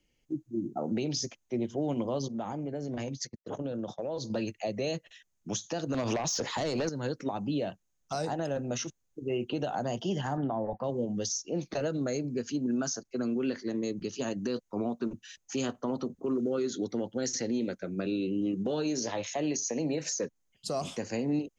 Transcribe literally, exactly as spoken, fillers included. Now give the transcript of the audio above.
أو بيمسك التليفون غصب عني، لازم هيمسك التليفون لأنه خلاص بقت أداة مستخدمة في العصر الحالي، لازم هيطلع بيها. ايوه. انا لما اشوف زي كده انا اكيد همنع واقاوم. بس انت لما يبقى فيه بالمثل كده نقول لك لما يبقى فيه عدايه طماطم فيها الطماطم كله بايظ وطماطميه سليمه، طب ما البايظ هيخلي السليم يفسد. صح. انت فاهمني؟